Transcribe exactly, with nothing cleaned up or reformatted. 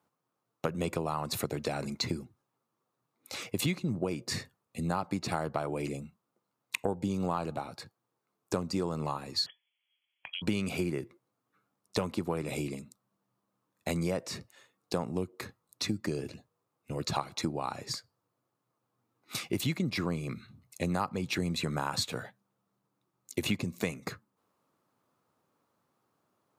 but make allowance for their doubting too. If you can wait and not be tired by waiting or being lied about, don't deal in lies. Being hated, don't give way to hating. And yet, don't look too good nor talk too wise. If you can dream and not make dreams your master, if you can think